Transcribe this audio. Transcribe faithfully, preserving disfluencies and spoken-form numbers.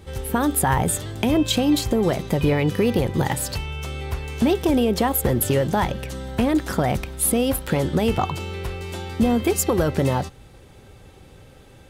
font size, and change the width of your ingredient list. Make any adjustments you would like, and click Save Print Label. Now this will open up